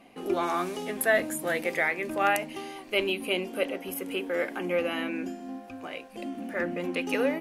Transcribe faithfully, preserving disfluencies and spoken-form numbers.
long insects like a dragonfly, then you can put a piece of paper under them like perpendicular,